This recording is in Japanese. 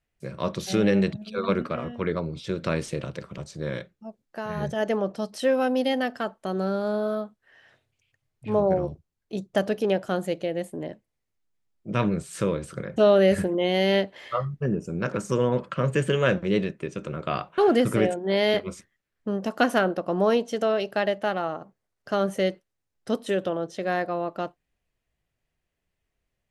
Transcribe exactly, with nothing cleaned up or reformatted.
ね、あと数年で出来上がるから、これがもう集大成だって形で、そっか。じね、ゃあでも途中は見れなかったな。いや、けど、もう行った時には完成形ですね。多分そうですかね。そうですね。残念ですよね。なんかその完成する前に見れるって、ちょっとなんかそうですよ特別なね。ます。うん、タカさんとかもう一度行かれたら完成途中との違いが分かっ